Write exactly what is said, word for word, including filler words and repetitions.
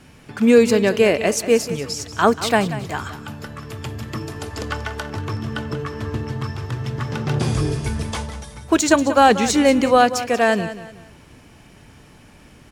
금요일 저녁에 에스비에스 뉴스 아웃라인입니다. 호주 정부가 뉴질랜드와 체결한